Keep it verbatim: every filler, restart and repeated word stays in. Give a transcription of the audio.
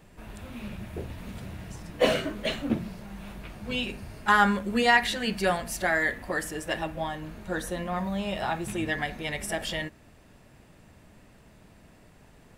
We um, we actually don't start courses that have one person normally. Obviously, there might be an exception.